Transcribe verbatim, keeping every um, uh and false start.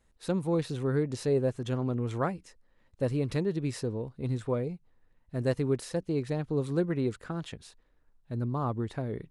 Some voices were heard to say that the gentleman was right, that he intended to be civil in his way, and that he would set the example of liberty of conscience, and the mob retired.